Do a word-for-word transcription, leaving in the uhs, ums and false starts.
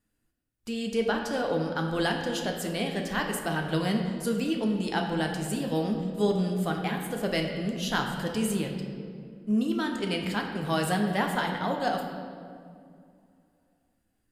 Die Debatte um ambulante stationäre Tagesbehandlungen sowie um die Ambulantisierung wurden von Ärzteverbänden scharf kritisiert. Niemand in den Krankenhäusern werfe ein Auge auf